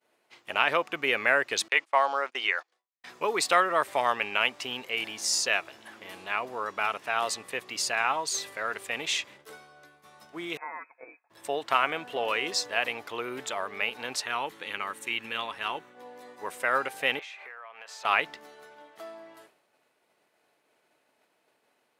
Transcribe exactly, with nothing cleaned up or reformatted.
and I hope to be America's Pig Farmer of the Year. Well, we started our farm in nineteen eighty-seven, and now we're about one thousand fifty sows, fair to finish. We have full-time employees. That includes our maintenance help and our feed mill help. We're fair to finish here on this site.